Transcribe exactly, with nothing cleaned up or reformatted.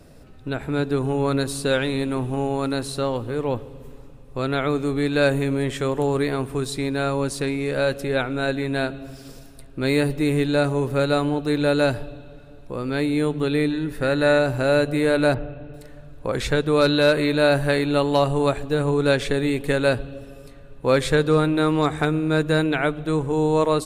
نحمده ونستعينه ونستغفره ونعوذ بالله من شرور أنفسنا وسيئات أعمالنا. من يهده الله فلا مضل له ومن يضلل فلا هادي له، وأشهد أن لا إله إلا الله وحده لا شريك له، وأشهد أن محمدًا عبده ورسوله